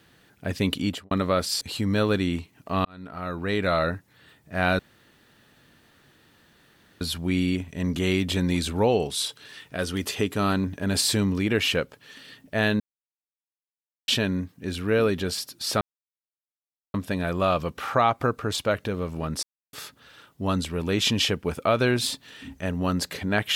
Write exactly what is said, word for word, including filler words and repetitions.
I think each one of us, humility on our radar as as we engage in these roles, as we take on and assume leadership. And is really just something I love, a proper perspective of oneself, one's relationship with others, and one's connection